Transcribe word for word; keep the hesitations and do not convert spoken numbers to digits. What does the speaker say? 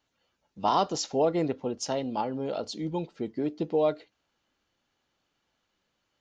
War das Vorgehen der Polizei in Malmö als Übung für Göteborg?